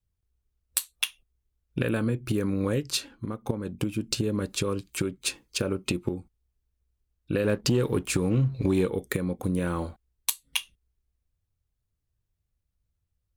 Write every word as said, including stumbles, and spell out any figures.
Lela me pyem ngwec ma kome ducu tye macol cuc calo tipo. Lela tye ocung wiye okemo kunyao.